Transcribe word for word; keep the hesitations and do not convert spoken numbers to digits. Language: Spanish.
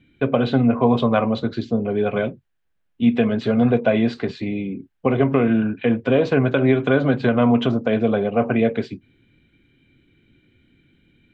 te parecen en el juego son armas que existen en la vida real y te mencionan detalles que sí, por ejemplo, el, el tres el Metal Gear tres menciona muchos detalles de la Guerra Fría que sí